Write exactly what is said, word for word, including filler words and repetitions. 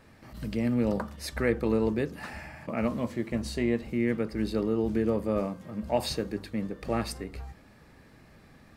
Again, we'll scrape a little bit. I don't know if you can see it here, but there is a little bit of a, an offset between the plastic.